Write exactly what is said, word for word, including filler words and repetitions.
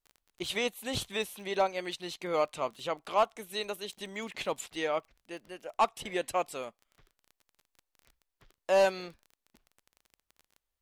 Ich will jetzt nicht wissen, wie lange ihr mich nicht gehört habt. Ich habe gerade gesehen, dass ich den Mute-Knopf de de de aktiviert hatte. Ähm...